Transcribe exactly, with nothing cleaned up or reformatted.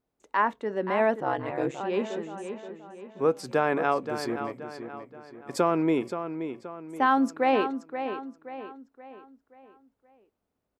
After the marathon negotiations. Let's dine out this evening. It's on me. Sounds great. Sounds great.